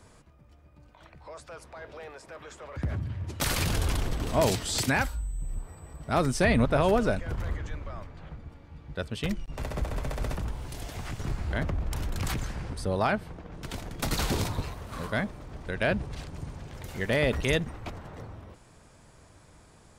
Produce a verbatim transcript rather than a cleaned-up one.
Oh, snap. That was insane. What the hell was that? Death machine? Okay. I'm still alive? Okay. They're dead? You're dead, kid.